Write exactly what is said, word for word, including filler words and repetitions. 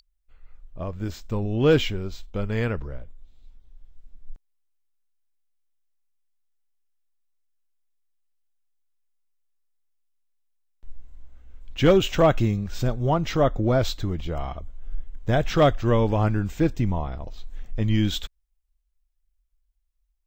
of this delicious banana bread. Joe's Trucking sent one truck west to a job. That truck drove one hundred fifty miles and used